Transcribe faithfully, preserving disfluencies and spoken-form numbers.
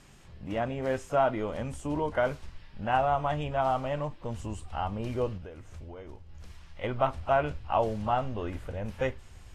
de aniversario en su local, nada más y nada menos con sus amigos del fuego. Él va a estar ahumando diferentes